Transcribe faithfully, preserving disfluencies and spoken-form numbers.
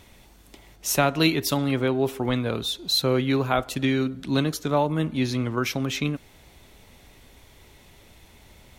Sadly, it's only available for Windows, so you'll have to do Linux development using a virtual machine.